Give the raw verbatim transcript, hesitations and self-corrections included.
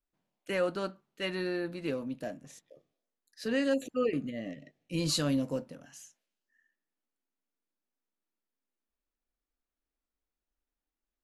て踊ってるビデオを見たんですよ。それがすごいね、印象に残ってます。